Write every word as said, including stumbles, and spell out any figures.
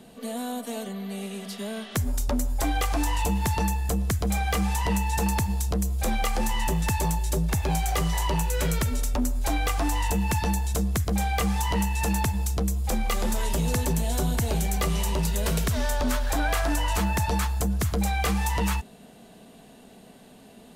Now that I need you.